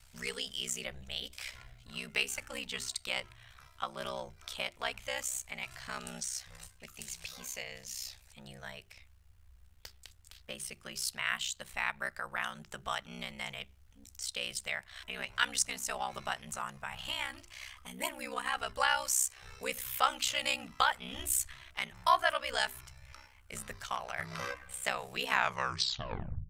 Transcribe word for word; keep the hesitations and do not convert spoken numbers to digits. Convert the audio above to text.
really easy to make. You basically just get a little kit like this, and it comes with these pieces, and you like basically smash the fabric around the button, and then it stays there. Anyway, I'm just going to sew all the buttons on by hand, and then we will have a blouse with functioning buttons, and all that'll be left is the collar. So we have our sew.